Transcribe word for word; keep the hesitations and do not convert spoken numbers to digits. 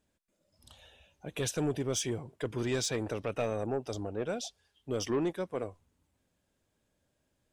Aquesta motivació, que podria ser interpretada de moltes maneres, no és l'única, però.